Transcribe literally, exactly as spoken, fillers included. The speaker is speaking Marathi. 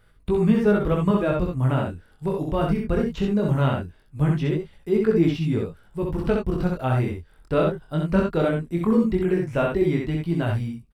तुम्ही जर ब्रह्मव्यापक म्हणाल व उपाधी परिच्छिन्न म्हणाल म्हणजे एकदेशीय व पृथक् पृथक् आहे तर अंतःकरण इकडून तिकडे जाते येते की नाही?